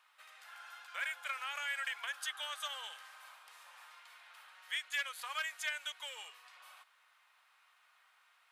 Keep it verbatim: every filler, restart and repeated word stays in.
దరిద్ర నారాయణుడి మంచి కోసం విద్యను సవరించేందుకు